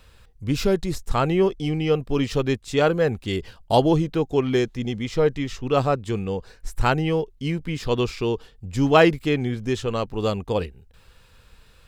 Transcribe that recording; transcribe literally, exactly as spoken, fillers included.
বিষয়টি স্থানীয় ইউনিয়ন পরিষদের চেয়ারম্যানকে অবহিত করলে তিনি বিষয়টির সুরাহার জন্য স্থানীয় ইউপি সদস্য জুবাইরকে নির্দেশনা প্রদান করেন